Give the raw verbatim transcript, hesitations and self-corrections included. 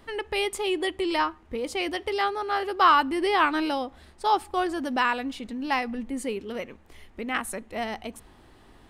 പേ ചെയ്തിട്ടില്ല പേ ചെയ്തിട്ടില്ല എന്ന് പറഞ്ഞാൽ ഒരു ബാധ്യതയാണല്ലോ. സോ ഓഫ് കോഴ്സ് അത് ബാലൻസ് ഷീറ്റിൻ്റെ ലയബിലിറ്റി സൈഡിൽ വരും. പിന്നെ അസറ്റ് എക്സ്